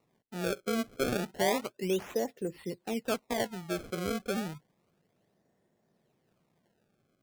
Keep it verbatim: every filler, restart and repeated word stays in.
Mais une fois encore, le cercle fut incapable de se maintenir.